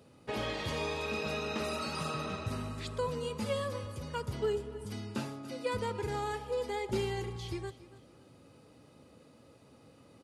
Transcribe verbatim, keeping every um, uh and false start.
Что мне делать, как быть? Я добра и доверчива.